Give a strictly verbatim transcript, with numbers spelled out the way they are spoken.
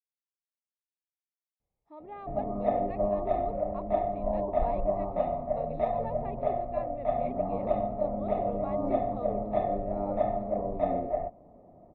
हमरा अपन बजटक अनुरूप आ पसिन्नक बाइक जखन बगलेवला साइकिल दोकानमे भेटि गेल तऽ मन रोमांचित भऽ उठल।